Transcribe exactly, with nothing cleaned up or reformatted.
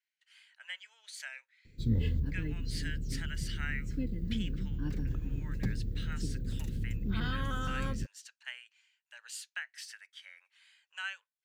And then you also go on to tell us how people, mourners, pass the coffin in their thousands to pay their respects to the king. Now,